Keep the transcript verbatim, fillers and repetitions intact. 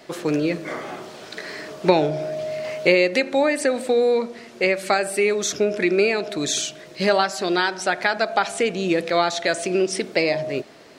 Bom, é, depois eu vou é, fazer os cumprimentos relacionados a cada parceria, que eu acho que assim não se perdem.